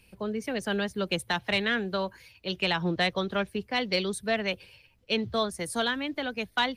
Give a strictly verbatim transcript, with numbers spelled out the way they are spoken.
condición, eso no es lo que está frenando el que la Junta de Control Fiscal dé luz verde. Entonces, solamente lo que falta